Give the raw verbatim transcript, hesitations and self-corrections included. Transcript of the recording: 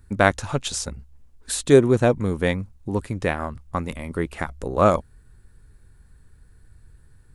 back to Hutchison, who stood without moving, looking down on the angry cat below.